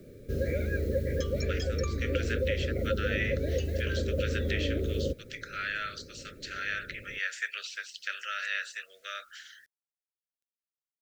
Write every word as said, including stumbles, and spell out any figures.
भाई साहब उसकी प्रेजेंटेशन बनाए, फिर उसको प्रेजेंटेशन को उसको दिखाया, उसको समझाया कि भाई ऐसे प्रोसेस चल रहा है, ऐसे होगा।